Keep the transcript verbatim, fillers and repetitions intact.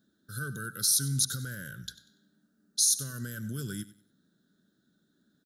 Herbert assumes command. Starman Willie